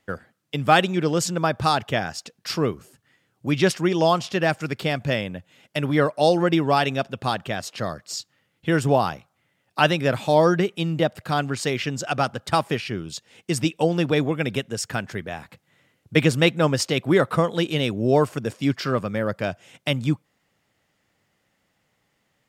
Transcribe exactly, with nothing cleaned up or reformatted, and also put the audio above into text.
inviting you to listen to my podcast, Truth. We just relaunched it after the campaign, and we are already riding up the podcast charts. Here's why. I think that hard, in-depth conversations about the tough issues is the only way we're going to get this country back. Because make no mistake, we are currently in a war for the future of America, and you